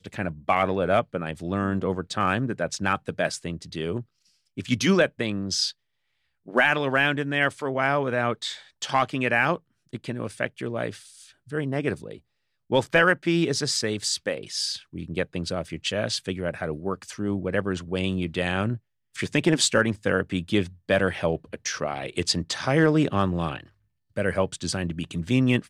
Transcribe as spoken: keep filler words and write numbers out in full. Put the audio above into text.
to kind of bottle it up. And I've learned over time that that's not the best thing to do. If you do let things rattle around in there for a while without talking it out, it can affect your life very negatively. Well, therapy is a safe space where you can get things off your chest, figure out how to work through whatever is weighing you down. If you're thinking of starting therapy, give BetterHelp a try. It's entirely online. BetterHelp's designed to be convenient,